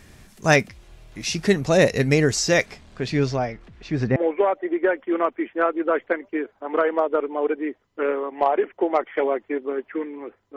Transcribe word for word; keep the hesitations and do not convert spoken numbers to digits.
like she couldn't play it. It made her sick because she was like she was a موضوعاتی دیگه که اونا پیشنهادی داشتن که همراه ما در موردی معرف کمک شود که چون